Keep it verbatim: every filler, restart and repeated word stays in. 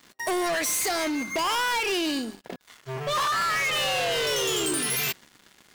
or somebody. Party!